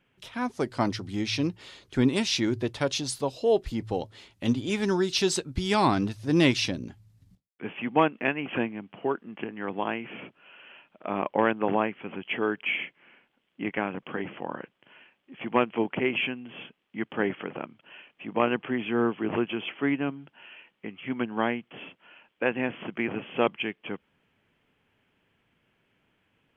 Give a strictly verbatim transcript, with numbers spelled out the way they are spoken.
Catholic contribution to an issue that touches the whole people and even reaches beyond the nation. If you want anything important in your life uh, or in the life of the church, you got to pray for it. If you want vocations, you pray for them. If you want to preserve religious freedom and human rights, that has to be the subject of